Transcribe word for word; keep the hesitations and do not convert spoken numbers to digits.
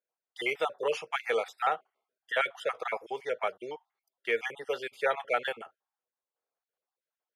και είδα πρόσωπα γελαστά και άκουσα τραγούδια παντού και δεν είδα ζητιάνο κανένα.